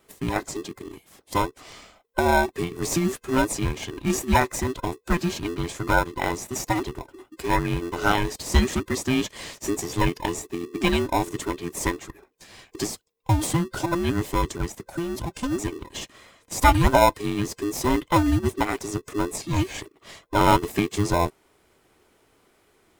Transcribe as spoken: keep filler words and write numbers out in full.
the accent you can leave. So, uh, the received pronunciation is the accent of British English regarded as the standard one, carrying the highest social prestige since as late as the beginning of the twentieth century. It is also commonly referred to as the Queen's or King's English. The study of R P is concerned only with matters of pronunciation, while other features are